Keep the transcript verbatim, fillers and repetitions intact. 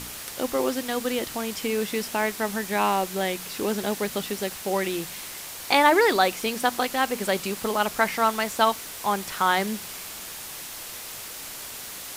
Oprah was a nobody at twenty-two. She was fired from her job. Like, she wasn't Oprah until she was like forty. And I really like seeing stuff like that because I do put a lot of pressure on myself on time.